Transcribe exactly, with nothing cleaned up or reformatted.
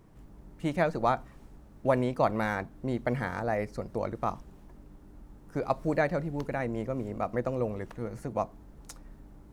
พี่แค่รู้สึกว่าวันนี้ก่อนมามีปัญหาอะไรส่วนตัวหรือเปล่าคือเอาพูดได้เท่าที่พูดก็ได้มีก็มีแบบไม่ต้องลงลึกรู้สึกแบบ